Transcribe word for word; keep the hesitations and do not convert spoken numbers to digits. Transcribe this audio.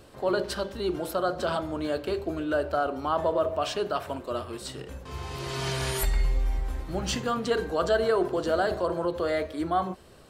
College ছাত্রী মোসারাত জাহান মুনিয়াকে কুমিল্লায় তার মা বাবার পাশে দাফন করা হয়েছে। মুন্সিগঞ্জের গজারিয়া উপজেলায় কর্মরত এক ইমাম